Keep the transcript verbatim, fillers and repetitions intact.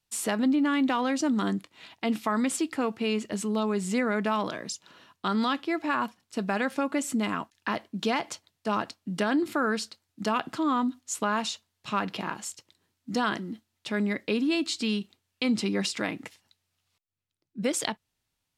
seventy-nine dollars a month, and pharmacy copays as low as zero dollars. Unlock your path to better focus now at get.donefirst.com slash podcast. Done. Turn your A D H D into your strength. This episode